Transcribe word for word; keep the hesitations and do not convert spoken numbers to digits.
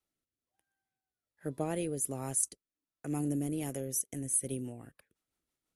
Her body was lost among the many others in the city morgue.